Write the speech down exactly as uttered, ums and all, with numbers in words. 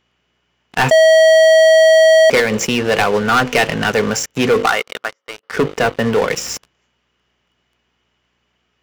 I guarantee that I will not get another mosquito bite if I stay cooped up indoors.